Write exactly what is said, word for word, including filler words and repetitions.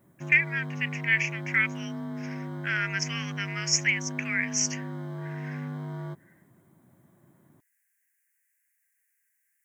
a fair amount of international travel um, as well, though mostly as a tourist.